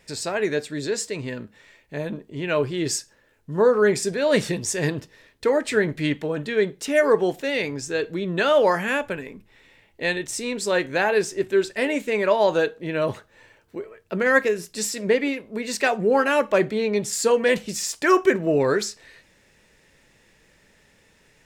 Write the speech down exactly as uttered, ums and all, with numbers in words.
society that's resisting him. And, you know, he's murdering civilians and torturing people and doing terrible things that we know are happening. And it seems like that is, if there's anything at all that, you know, America is just, maybe we just got worn out by being in so many stupid wars.